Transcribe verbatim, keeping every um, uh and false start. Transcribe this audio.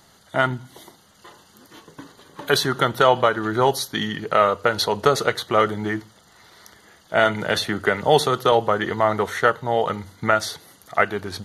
And as you can tell by the results, the uh, pencil does explode indeed. And as you can also tell by the amount of shrapnel and mess, I did this